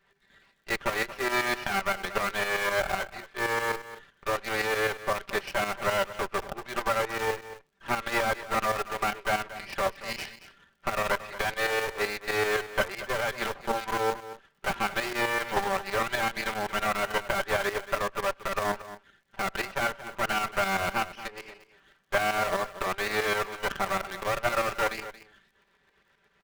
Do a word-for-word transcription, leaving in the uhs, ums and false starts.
حکایت شنوندگان عزیز رادیوی پارک شهر صبح خوبی رو برای همه عزیزان آرزومندم پیشاپیش فرارسیدن عید سعید قدیرالقوم رو و همه موالیان امیرالمؤمنین حضرت علی علیه السلام تبریک عرض می‌کنم و همچنین در آستانه روز خبرنگار قرار داریم.